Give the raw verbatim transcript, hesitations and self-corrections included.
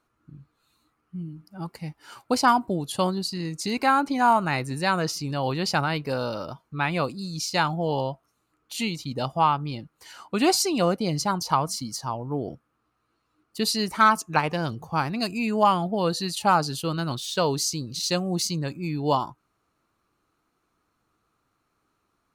嗯 OK， 我想要补充就是，其实刚刚听到奶子这样的形容，我就想到一个蛮有意象或具体的画面。我觉得性有一点像潮起潮落，就是它来得很快，那个欲望或者是 Charles 说的那种兽性生物性的欲望，